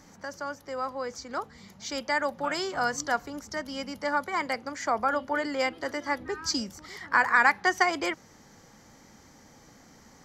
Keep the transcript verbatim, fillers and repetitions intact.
Pasta sauce দেওয়া হয়েছিল সেটার ওপরেই স্টাফিংসটা দিয়ে দিতে হবে অ্যান্ড একদম সবার ওপরের লেয়ারটাতে থাকবে চিজ। আর আরেকটা সাইডের